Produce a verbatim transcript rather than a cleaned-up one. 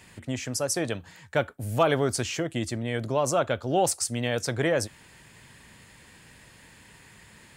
к нищим соседям, как вваливаются щеки и темнеют глаза, как лоск сменяется грязью.